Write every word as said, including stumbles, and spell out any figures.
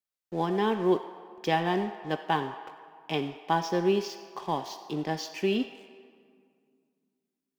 Warna Road, Jalan Lapang, and Pasir Ris Coast Industry